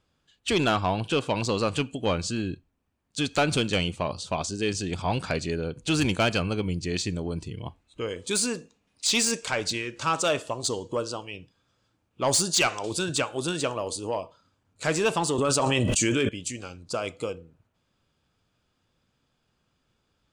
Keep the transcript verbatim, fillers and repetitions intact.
俊男好像就防守上就不管是就单纯讲以法法师这件事情，好像凯杰的就是你刚才讲那个敏捷性的问题嘛。对，就是其实凯杰他在防守端上面，老实讲啊，我真的讲我真的讲老实话，凯杰在防守端上面绝对比俊男在更